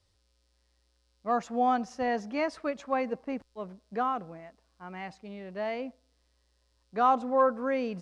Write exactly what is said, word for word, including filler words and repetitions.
Verse one says, guess which way the people of God went? I'm asking you today. God's Word reads,